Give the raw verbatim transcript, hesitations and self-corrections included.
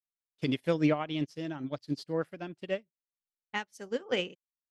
Can you fill the audience in on what's in store for them today? Absolutely.